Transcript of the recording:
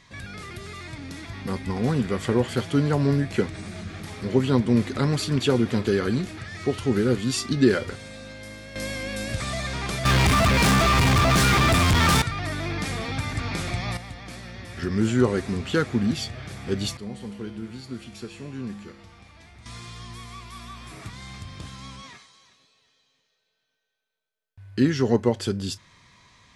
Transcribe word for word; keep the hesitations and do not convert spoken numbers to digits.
Maintenant, il va falloir faire tenir mon nuque. On revient donc à mon cimetière de quincaillerie pour trouver la vis idéale. Je mesure avec mon pied à coulisse la distance entre les deux vis de fixation du nuque. Et je reporte cette distance.